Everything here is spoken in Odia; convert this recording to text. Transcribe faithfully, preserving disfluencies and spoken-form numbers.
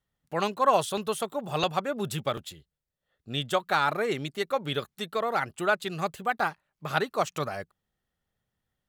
ଆପଣଙ୍କର ଅସନ୍ତୋଷକୁ ଭଲ ଭାବେ ବୁଝିପାରୁଛି। ନିଜ କାର୍‌ରେ ଏମିତି ଏକ ବିରକ୍ତିକର ରାଞ୍ଚୁଡ଼ା ଚିହ୍ନ ଥିବାଟା ଭାରି କଷ୍ଟଦାୟକ।